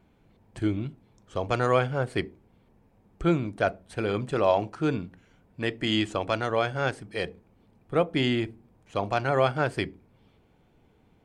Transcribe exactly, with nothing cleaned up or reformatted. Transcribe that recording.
ถึง สองพันห้าร้อยห้าสิบ เพิ่งจัดเฉลิมฉลองขึ้นในปี สองพันห้าร้อยห้าสิบเอ็ด เพราะปี สองพันห้าร้อยห้าสิบ